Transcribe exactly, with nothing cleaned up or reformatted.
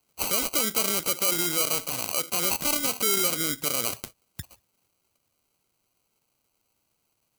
Beste interneteko bide horretara eta deskargatu ulermin proba.